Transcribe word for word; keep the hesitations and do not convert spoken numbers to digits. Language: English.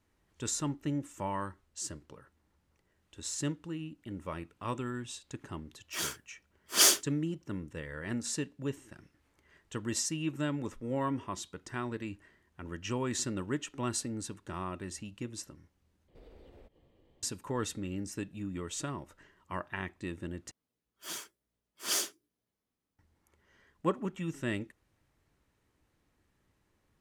to something far simpler, to simply invite others to come to church, to meet them there and sit with them, to receive them with warm hospitality and rejoice in the rich blessings of God as He gives them. This, of course, means that you yourself are active in attending. What would you think